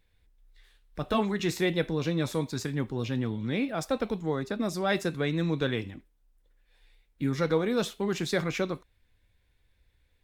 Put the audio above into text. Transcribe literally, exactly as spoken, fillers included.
Потом вычесть среднее положение Солнца и среднее положение Луны, остаток удвоить. Это называется двойным удалением. И уже говорилось, что с помощью всех расчетов